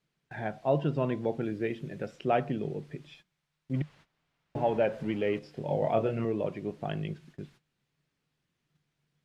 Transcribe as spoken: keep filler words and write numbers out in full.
have ultrasonic vocalization at a slightly lower pitch. We don't know how that relates to our other neurological findings because